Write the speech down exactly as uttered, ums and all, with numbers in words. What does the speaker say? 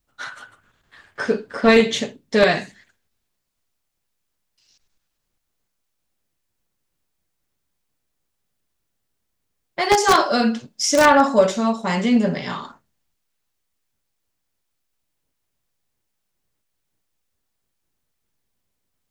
可可以吃，对，哎，那像呃，希腊的火车环境怎么样啊？